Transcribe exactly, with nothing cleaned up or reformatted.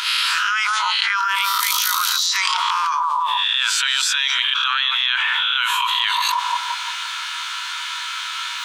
Let me fuck you any creature with a single blow. So you're saying we could die in here? No, fuck you.